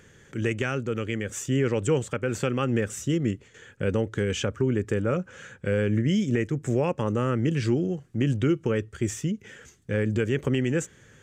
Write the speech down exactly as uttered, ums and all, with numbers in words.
l'égal d'Honoré Mercier. Aujourd'hui, on se rappelle seulement de Mercier, mais euh, donc euh, Chapelot, il était là. Euh, lui, il a été au pouvoir pendant mille jours, mille deux pour être précis. Euh, il devient premier ministre